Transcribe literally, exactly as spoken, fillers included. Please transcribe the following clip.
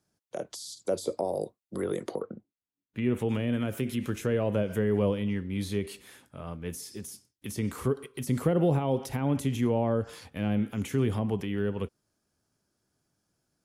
that's, that's all really important. Beautiful, man. And I think you portray all that very well in your music. Um, it's, it's, it's, inc- it's incredible how talented you are. And I'm, I'm truly humbled that you're able to